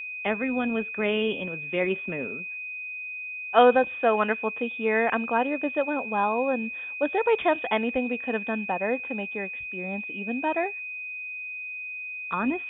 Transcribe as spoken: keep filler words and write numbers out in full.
everyone was great and it was very smooth. Oh, that's so wonderful to hear. I'm glad your visit went well. And was there by chance anything we could have done better to make your experience even better? Honestly,